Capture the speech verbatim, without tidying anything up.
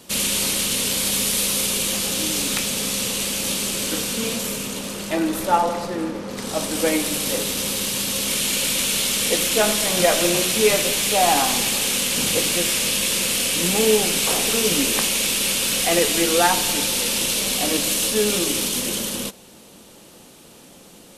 peace and the solitude of the rain pit. It's something that when you hear the sound, it just moves through you, and it relaxes you, and it soothes you.